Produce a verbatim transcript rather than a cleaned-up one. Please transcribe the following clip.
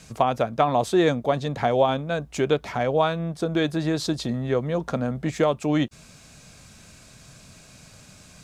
发展。当然，老师也很关心台湾，那觉得台湾针对这些事情有没有可能必须要注意？